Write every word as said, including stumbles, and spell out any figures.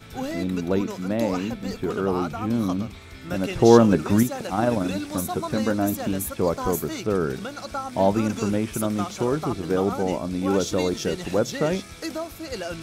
in late May into early June, and a tour on the Greek islands from September nineteenth to October third. All the information on these tours is available on the U S L H S website.